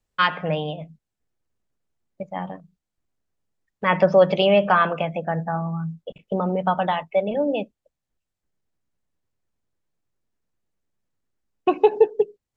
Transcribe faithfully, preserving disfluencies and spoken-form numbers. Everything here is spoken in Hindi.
हाथ नहीं है बेचारा। मैं तो सोच रही हूँ ये काम कैसे करता होगा। इसकी मम्मी पापा डांटते नहीं होंगे?